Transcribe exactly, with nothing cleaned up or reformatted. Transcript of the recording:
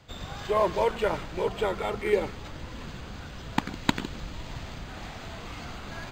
Cho मोर्चा मोर्चा कर दिया।